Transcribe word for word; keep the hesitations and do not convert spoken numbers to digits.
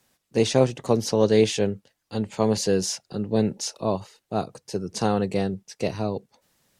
They shouted consolidation and promises and went off back to the town again to get help.